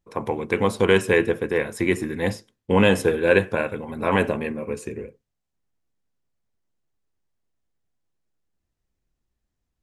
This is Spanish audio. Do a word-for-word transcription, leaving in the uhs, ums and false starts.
Tampoco, tengo solo ese de T F T, así que si tenés una de celulares para recomendarme también me sirve.